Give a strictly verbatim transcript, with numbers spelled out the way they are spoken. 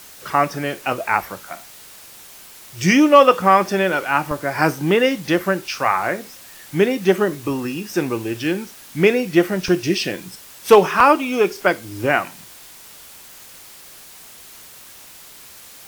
continent of Africa. Do you know the continent of Africa has many different tribes, many different beliefs and religions, many different traditions? So how do you expect them